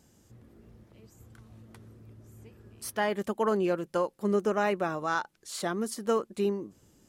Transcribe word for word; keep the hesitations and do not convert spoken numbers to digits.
伝えるところによると、このドライバーはシャムスド・ディン